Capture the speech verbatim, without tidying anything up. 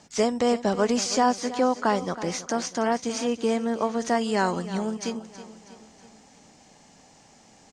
全米パブリッシャーズ協会のベストストラテジーゲームオブザイヤーを日本人